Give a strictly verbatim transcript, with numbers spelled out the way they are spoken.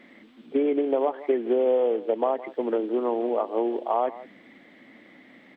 دې نه وخت کې زه زما چې کوم رنځونه وو هغه آج